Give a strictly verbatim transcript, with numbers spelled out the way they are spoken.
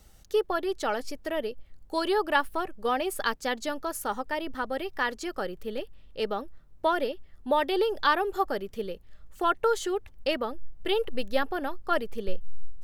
କିପରି ଚଳଚ୍ଚିତ୍ରରେ କୋରିଓଗ୍ରାଫର ଗଣେଶ ଆଚାର୍ଯ୍ୟଙ୍କ ସହକାରୀ ଭାବରେ କାର୍ଯ୍ୟ କରିଥିଲେ ଏବଂ ପରେ ମଡେଲିଂ ଆରମ୍ଭ କରିଥିଲେ, ଫଟୋ ସୁଟ୍ ଏବଂ ପ୍ରିଣ୍ଟ ବିଜ୍ଞାପନ କରିଥିଲେ ।